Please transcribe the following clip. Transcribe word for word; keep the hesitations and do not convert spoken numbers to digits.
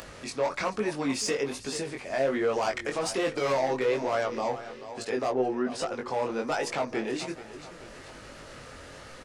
It's not. Camping is where you sit in a specific area. Like, if I stayed there all game where I am now, just in that little room sat in the corner, then that is camping. It's just,